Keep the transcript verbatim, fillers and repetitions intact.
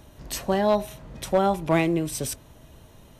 twelve, twelve brand new subscribers.